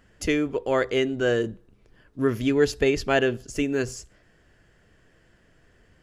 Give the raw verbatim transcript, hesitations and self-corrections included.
tube or in the reviewer space might have seen this